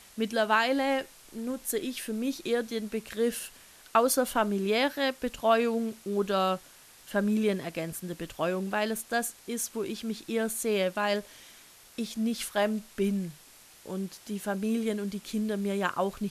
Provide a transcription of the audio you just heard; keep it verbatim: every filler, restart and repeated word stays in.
Mittlerweile nutze ich für mich eher den Begriff außerfamiliäre Betreuung oder familienergänzende Betreuung, weil es das ist, wo ich mich eher sehe, weil ich nicht fremd bin und die Familien und die Kinder mir ja auch nicht